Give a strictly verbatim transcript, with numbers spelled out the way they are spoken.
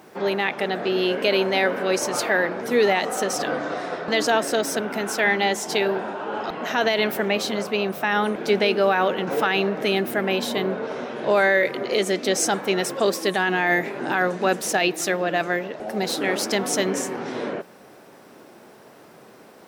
Probably not going to be getting their voices heard through that system. There's also some concern as to how that information is being found. Do they go out and find the information, or is it just something that's posted on our, our websites or whatever? Commissioner Stimson's